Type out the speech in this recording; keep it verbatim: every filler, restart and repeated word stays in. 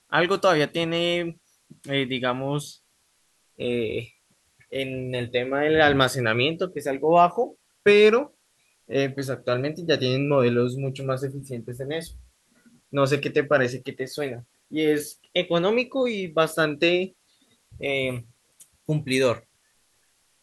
Algo todavía tiene, eh, digamos, eh, en el tema del almacenamiento, que es algo bajo, pero eh, pues actualmente ya tienen modelos mucho más eficientes en eso. No sé qué te parece, qué te suena. Y es económico y bastante eh, cumplidor.